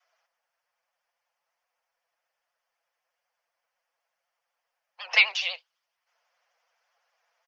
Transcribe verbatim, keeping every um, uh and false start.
Entendi.